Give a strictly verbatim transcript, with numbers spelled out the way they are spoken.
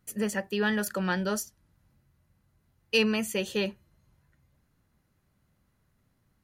desactivan los comandos M C G.